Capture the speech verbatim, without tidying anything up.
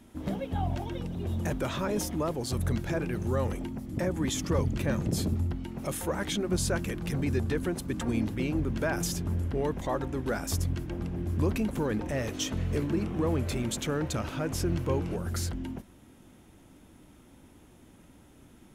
At the highest levels of competitive rowing, every stroke counts. A fraction of a second can be the difference between being the best or part of the rest. Looking for an edge, elite rowing teams turn to Hudson Boat Works.